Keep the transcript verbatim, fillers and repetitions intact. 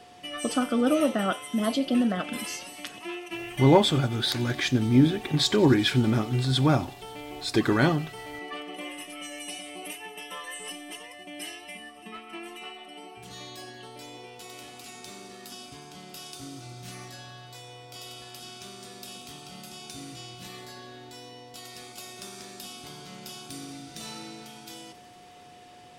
We'll talk a little about magic in the mountains. We'll also have a selection of music and stories from the mountains as well. Stick around.